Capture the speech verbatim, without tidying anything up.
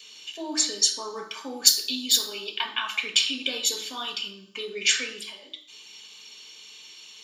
Forces were repulsed easily, and after two days of fighting, they retreated.